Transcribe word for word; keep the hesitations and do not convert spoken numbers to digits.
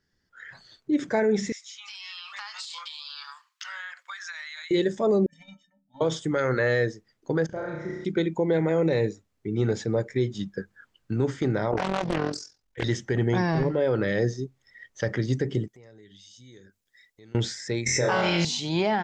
E ficaram insistindo. Sim, tadinho. É, pois é, e aí ele falando, gente, não gosto de maionese. Começaram a insistir pra ele comer a maionese. Menina, você não acredita. No final, Ai, meu Deus. ele experimentou a Ah, maionese. Você acredita que ele tem alergia? Eu não sei se a... alergia?